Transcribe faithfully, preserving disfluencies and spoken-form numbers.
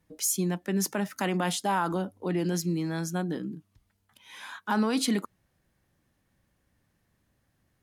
piscina apenas para ficar embaixo da água, olhando as meninas nadando. À noite, ele